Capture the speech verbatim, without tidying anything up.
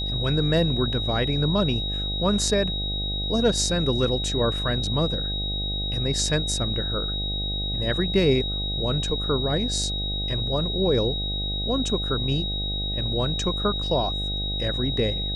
And when the men were dividing the money, one said, "Let us send a little to our friend's mother." And they sent some to her. And every day one took her rice, and one oil, one took her meat, and one took her cloth every day.